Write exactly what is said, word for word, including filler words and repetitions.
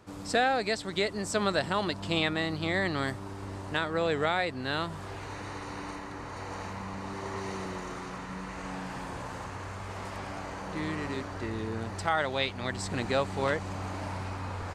So I guess we're getting some of the helmet cam in here, and we're not really riding though. Do do do do. I'm tired of waiting. We're just gonna go for it.